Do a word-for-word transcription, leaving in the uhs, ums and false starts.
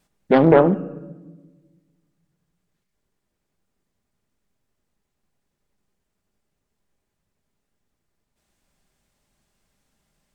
Đúng đúng.